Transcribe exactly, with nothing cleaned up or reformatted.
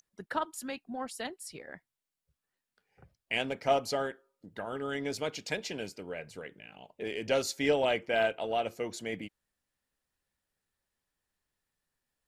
the Cubs make more sense here. And the Cubs aren't garnering as much attention as the Reds right now. It, it does feel like that a lot of folks may be